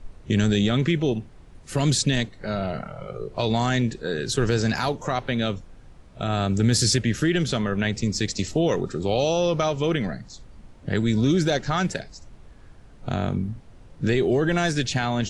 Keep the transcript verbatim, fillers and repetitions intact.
You know, the young people from S N C C uh, aligned uh, sort of as an outcropping of um, the Mississippi Freedom Summer of nineteen sixty-four, which was all about voting rights. Right? We lose that context. Um, they organized a challenge